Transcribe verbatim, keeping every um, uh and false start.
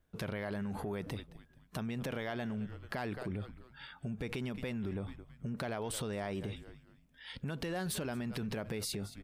te regalan un juguete. También te regalan un cálculo, un pequeño péndulo, un calabozo de aire. No te dan solamente un trapecio,